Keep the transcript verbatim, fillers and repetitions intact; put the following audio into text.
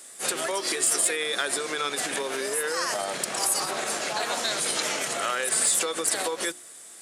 To focus and say, I zoom in on these people over here. Alright, struggles to focus.